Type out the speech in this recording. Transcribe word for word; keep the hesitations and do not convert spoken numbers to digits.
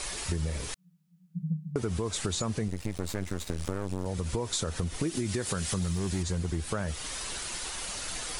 we made. The books for something to keep us interested, but overall the books are completely different from the movies, and to be frank,